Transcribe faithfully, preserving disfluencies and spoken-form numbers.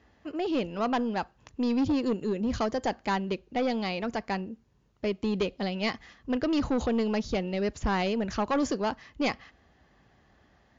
ไม่เห็นว่ามันแบบมีวิธีอื่นๆที่เขาจะจัดการเด็กได้ยังไงนอกจากการไปตีเด็กอะไรเงี้ยมันก็มีครูคนนึงมาเขียนในเว็บไซต์เหมือนเขาก็รู้สึกว่าเนี่ย